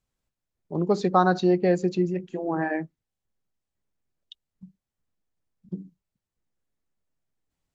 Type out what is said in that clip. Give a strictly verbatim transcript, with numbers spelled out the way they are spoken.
उनको सिखाना चाहिए कि ऐसी चीजें क्यों है।